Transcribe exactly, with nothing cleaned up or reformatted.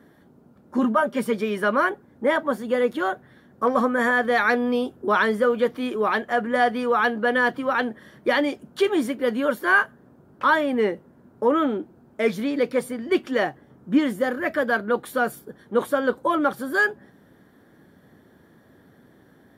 kurban keseceği zaman ne yapması gerekiyor? Allahümme hâzâ anni ve an zevceti ve an evlâdi ve an benâti ve an, yani kimi zikrediyorsa aynı onun ecriyle kesinlikle bir zerre kadar noksan, noksanlık olmaksızın